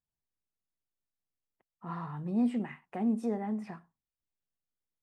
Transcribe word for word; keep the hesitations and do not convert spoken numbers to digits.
啊，明天去买，赶紧记在单子上。